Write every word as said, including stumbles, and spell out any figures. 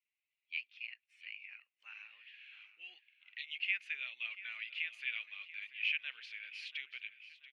You can't say out loud. Well, and you can't say that out loud now. You can't say it out loud then. You should never say that. It's stupid and